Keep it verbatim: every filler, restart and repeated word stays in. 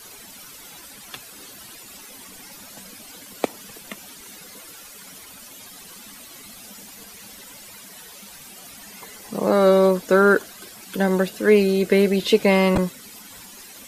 Hello, third, number three, baby chicken.